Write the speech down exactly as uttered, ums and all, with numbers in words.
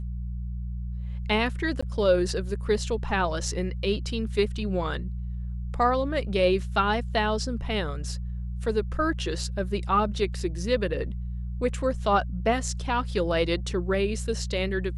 After the close of the Crystal Palace in eighteen fifty-one, Parliament gave five thousand pounds for the purchase of the objects exhibited, which were thought best calculated to raise the standard of